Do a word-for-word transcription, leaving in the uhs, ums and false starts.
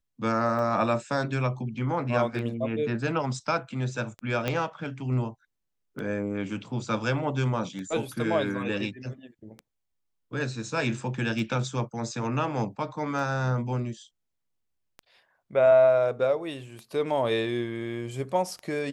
Ben, à la fin de la Coupe du Monde, il y Ouais, en avait deux mille vingt deux. des énormes stades qui ne servent plus à rien après le tournoi. Et je trouve ça vraiment dommage. Il Ouais, faut justement, ils que ont été l'héritage, démolis, du coup. ouais, c'est ça, il faut que l'héritage soit pensé en amont, pas comme un bonus. Bah, bah oui, justement. Et euh, je pense qu'il